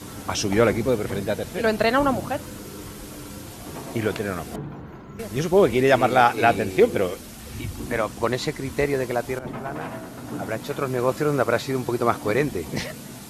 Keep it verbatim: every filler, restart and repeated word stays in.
Ha subido al equipo de preferente a tercero. Lo entrena una mujer. Y lo entrena una mujer. Yo supongo que quiere llamar la, la atención, pero... Y, pero con ese criterio de que la Tierra es plana, habrá hecho otros negocios donde habrá sido un poquito más coherente.